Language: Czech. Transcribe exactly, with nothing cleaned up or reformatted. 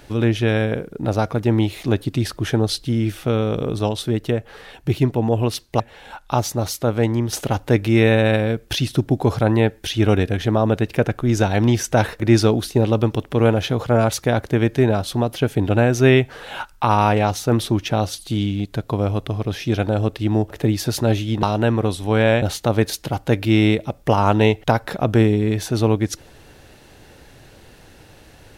že na základě mých letitých zkušeností v zoosvětě bych jim pomohl s plán a s nastavením strategie přístupu k ochraně přírody. Takže máme teďka takový zájemný vztah, kdy Zoo Ústí nad Labem podporuje naše ochranářské aktivity na Sumatře v Indonésii a já jsem součástí takového toho rozšířeného týmu, který se snaží plánem rozvoje nastavit strategii a plány tak, aby se zoologické